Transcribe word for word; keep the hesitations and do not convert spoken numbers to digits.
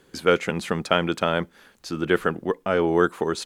veterans from time to time to the different Iowa workforce